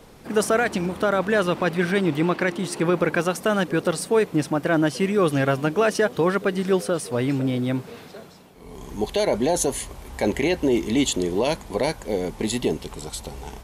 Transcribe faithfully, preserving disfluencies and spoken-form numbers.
Когда соратник Мухтара Аблязова по движению «Демократический выбор Казахстана» Петр Своев, несмотря на серьезные разногласия, тоже поделился своим мнением. Мухтар Аблязов – конкретный личный враг, враг президента Казахстана.